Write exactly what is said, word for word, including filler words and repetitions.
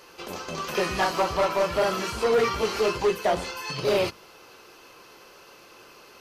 Вымысл и пустой путь.